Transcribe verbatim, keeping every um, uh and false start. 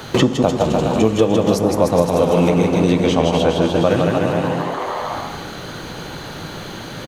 চুপ থাকতাম না, জোর জবরদস্তি কথাবার্তা বললে নিজেকে সমস্যায় ফেলতে পারেন।